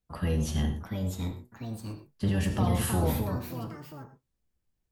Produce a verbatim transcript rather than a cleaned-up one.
亏钱，亏钱，亏钱，这就是暴富。